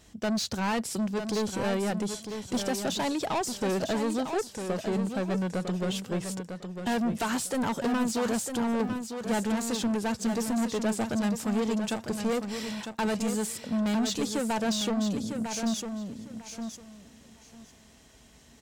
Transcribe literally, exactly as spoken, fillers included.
dann strahlst und wirklich, strahlst äh, ja, dich, wirklich dich das äh, wahrscheinlich ja, ausfüllt. Also so ist es auf jeden also Fall, wenn du darüber sprichst. Ähm, war es denn auch immer so, dass du, ja, du hast ja schon gesagt, so ein bisschen hat dir das auch in deinem vorherigen Job gefehlt, aber dieses Menschliche, war das schon, schon, schon